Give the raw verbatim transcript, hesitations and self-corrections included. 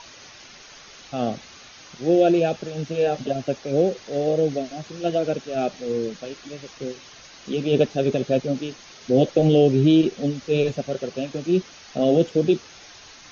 हाँ, वो वाली आप ट्रेन से आप जा सकते हो, और वहाँ शिमला जा करके आप बाइक ले सकते हो। ये भी एक अच्छा विकल्प है, क्योंकि बहुत कम लोग ही उनसे सफ़र करते हैं, क्योंकि अ, वो छोटी